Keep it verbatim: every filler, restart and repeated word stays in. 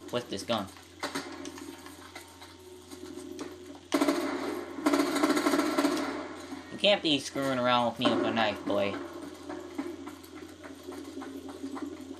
with this gun. You can't be screwing around with me with a knife, boy.